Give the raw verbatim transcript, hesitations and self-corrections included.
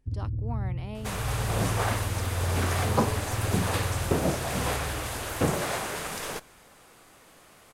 Duck Warren, eh?